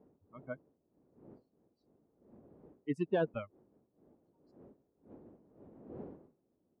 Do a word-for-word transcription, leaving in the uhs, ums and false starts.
Okay. Is it dead though?